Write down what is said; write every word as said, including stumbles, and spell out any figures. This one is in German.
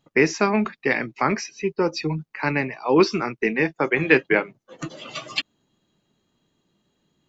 Verbesserung der Empfangssituation kann eine Außenantenne verwendet werden.